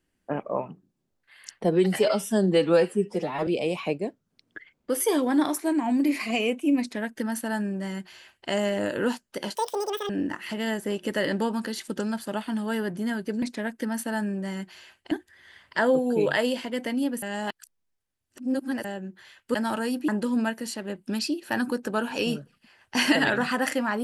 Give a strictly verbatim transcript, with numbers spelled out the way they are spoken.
اه آه. طب انتي اصلا دلوقتي بتلعبي اي حاجة؟ بصي، هو انا اصلا عمري في حياتي ما اشتركت مثلا. آه رحت اشترك في النادي مثلا، حاجه زي كده، لان بابا ما كانش يفضلنا بصراحه ان هو يودينا ويجيبنا. اشتركت مثلا آه، او اوكي. اي حاجه تانية. بس آه، ممكن آه، انا قرايبي عندهم مركز شباب ماشي، فانا كنت بروح ايه، مم. تمام. اروح ارخم عليه